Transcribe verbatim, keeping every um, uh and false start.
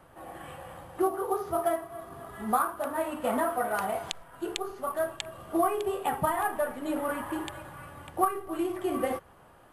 क्योंकि उस वक्त माफ करना ये कहना पड़ रहा है कि उस वक्त कोई भी एफ आई आर दर्ज नहीं हो रही थी, कोई पुलिस की